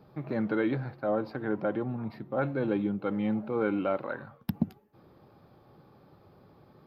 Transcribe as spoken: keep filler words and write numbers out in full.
que entre ellos estaba el secretario municipal del ayuntamiento de Lárraga.